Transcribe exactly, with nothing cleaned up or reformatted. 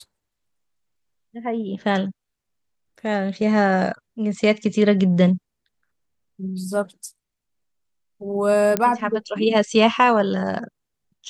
ده حقيقي فعلا. فعلا فيها جنسيات كتيرة جدا. بالظبط. انت وبعد حابة تروحيها سياحة ولا